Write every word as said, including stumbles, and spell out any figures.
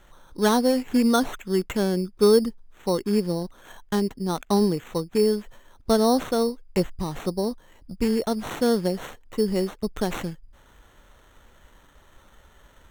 Rather, he must return good for evil, and not only forgive, but also, if possible, be of service to his oppressor.